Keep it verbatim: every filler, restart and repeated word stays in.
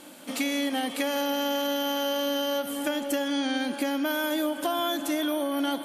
كافة كما يقاتلونكم